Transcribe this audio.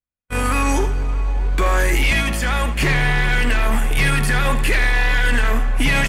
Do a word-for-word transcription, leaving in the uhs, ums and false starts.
But you don't care, no, you don't care, no, you